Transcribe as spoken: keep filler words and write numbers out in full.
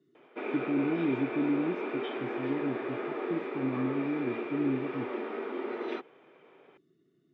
Cependant, les économistes considèrent le profit constamment moyen de promouvoir un prix.